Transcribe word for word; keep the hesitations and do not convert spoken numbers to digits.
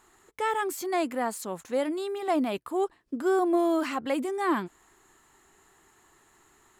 गारां सिनायग्रा सफ्टवेयारनि मिलायनायखौ गोमोहाबलायदों आं!